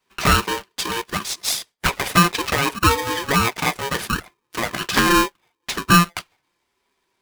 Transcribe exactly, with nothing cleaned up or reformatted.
travel to the places. I prefer to drive only when I have a referral for my time to work.